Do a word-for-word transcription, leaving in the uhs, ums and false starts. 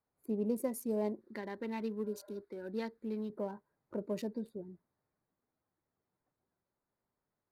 Zibilizazioen garapenari buruzko teoria klinikoa proposatu zuen.